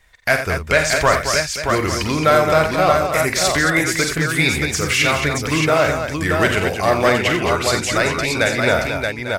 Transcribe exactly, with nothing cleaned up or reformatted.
At the best price, go to Blue Nile dot com and experience the convenience of shopping Blue Nile, the original online jeweler since nineteen ninety-nine.